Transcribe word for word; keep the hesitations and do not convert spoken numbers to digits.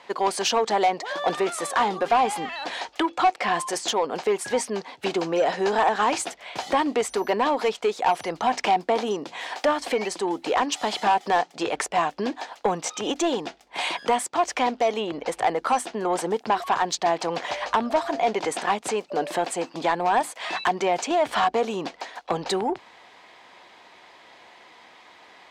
große Showtalent und willst es allen beweisen. Du podcastest schon und willst wissen, wie du mehr Hörer erreichst? Dann bist du genau richtig auf dem Podcamp Berlin. Dort findest du die Ansprechpartner, die Experten und die Ideen. Das Podcamp Berlin ist eine kostenlose Mitmachveranstaltung am Wochenende des dreizehnten und vierzehnten Januars an der T F H Berlin. Und du?